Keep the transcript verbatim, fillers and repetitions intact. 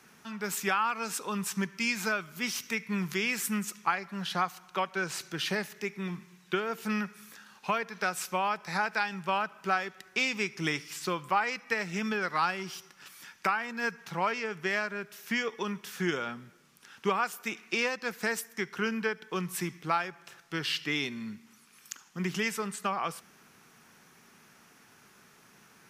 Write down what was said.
des Jahres uns mit dieser wichtigen Wesenseigenschaft Gottes beschäftigen dürfen. Heute das Wort: Herr, dein Wort bleibt ewiglich, soweit der Himmel reicht. Deine Treue währet für und für. Du hast die Erde fest gegründet und sie bleibt bestehen. Und ich lese uns noch aus